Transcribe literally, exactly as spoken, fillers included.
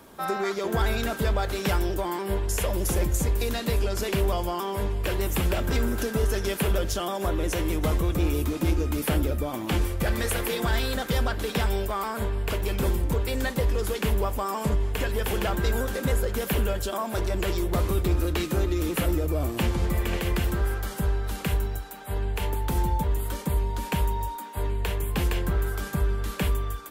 The way you wind up your body and gone, so sexy in the clothes that you are on. Girl, you full of beauty, me say you full of charm, and me say you are goody, goody, goody from your bone. Girl, me say you wind up your body and gone, but you look good in the clothes where you are found. Girl, you full of beauty, me say you full of charm, and you know you are goody, goody, goody from your bone.